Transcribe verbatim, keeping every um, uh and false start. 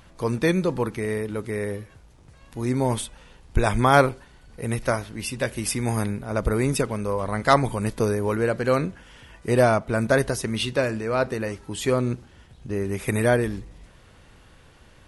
contento porque lo que pudimos plasmar en estas visitas que hicimos en, a la provincia cuando arrancamos con esto de volver a Perón, era plantar esta semillita del debate, la discusión, de, de generar el